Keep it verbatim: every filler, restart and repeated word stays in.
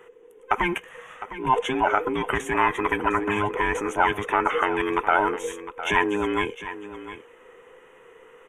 I think watching what happened with Chris United, I think when a real person's life is kind of hanging in the balance, genuinely,